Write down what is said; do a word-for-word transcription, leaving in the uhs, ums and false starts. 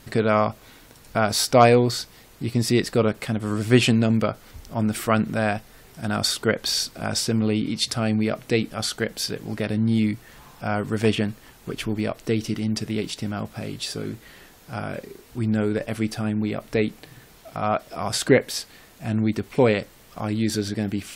Look at our uh, styles. You can see it's got a kind of a revision number on the front there, and our scripts uh, similarly, each time we update our scripts it will get a new uh, revision which will be updated into the H T M L page. So uh, we know that every time we update uh, our scripts and we deploy it, our users are going to be